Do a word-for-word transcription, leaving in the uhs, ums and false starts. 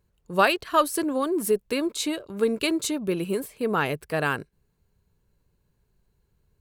White ہاؤسَن ووٚن زِ تِم چھِ وُنکٮ۪ن چہِ بلہِ ہٕنٛز حمایت کران۔